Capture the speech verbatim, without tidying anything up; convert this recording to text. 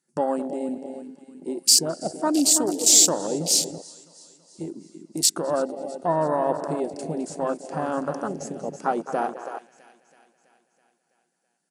binding. It's a, a funny sort of size. It, it's got an R R P of twenty-five pounds. I don't think I paid that.